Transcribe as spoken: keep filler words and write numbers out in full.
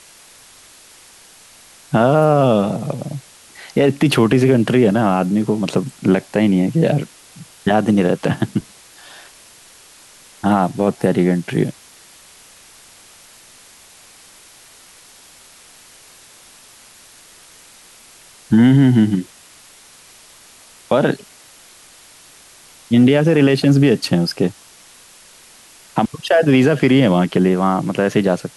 हाँ यार, इतनी छोटी सी कंट्री है ना, आदमी को मतलब लगता ही नहीं है कि यार याद ही नहीं रहता है। हाँ बहुत प्यारी कंट्री है। हम्म हम्म हम्म हम्म। और इंडिया से रिलेशंस भी अच्छे हैं उसके। हम लोग शायद वीजा फ्री है वहाँ के लिए, वहाँ मतलब ऐसे ही जा सकते